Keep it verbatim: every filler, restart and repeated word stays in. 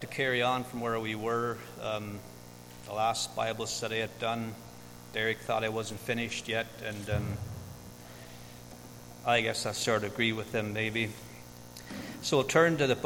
To carry on from where we were, um, the last Bible study I had done, Derek thought I wasn't finished yet, and um, I guess I sort of agree with him maybe. So we'll turn to the